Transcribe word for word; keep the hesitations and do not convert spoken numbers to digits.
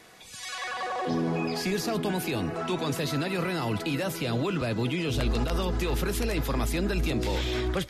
Sirsa Automoción, tu concesionario Renault y Dacia en Huelva y Bollullos al Condado, te ofrece la información del tiempo. Pues